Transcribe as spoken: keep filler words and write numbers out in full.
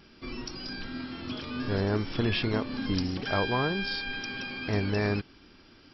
Here I am finishing up the outlines, and then